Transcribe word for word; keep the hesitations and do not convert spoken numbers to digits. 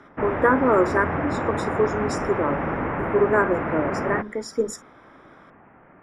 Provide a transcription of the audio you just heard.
Muntava als arbres com si fos un esquirol i furgava entre les branques fins